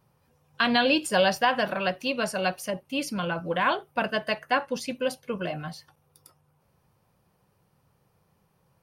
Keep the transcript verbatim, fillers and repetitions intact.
Analitza les dades relatives a l'absentisme laboral per detectar possibles problemes.